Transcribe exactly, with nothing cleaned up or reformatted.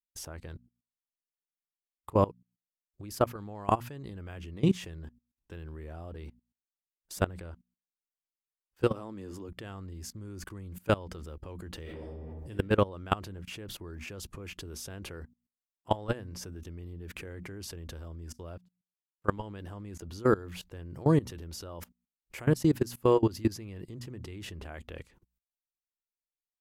Second, quote, "We suffer more often in imagination than in reality." Seneca. Philhelmius looked down the smooth green felt of the poker table. In the middle, a mountain of chips were just pushed to the center. "All in," said the diminutive character sitting to Helmius' left. For a moment, Helmius observed, then oriented himself, trying to see if his foe was using an intimidation tactic.